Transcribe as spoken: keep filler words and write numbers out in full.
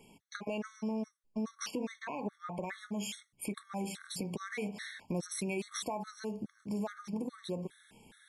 também não, não costumo água à praia, mas fico mais assim por aí. Mas assim, aí gostava de, de dar mergulho.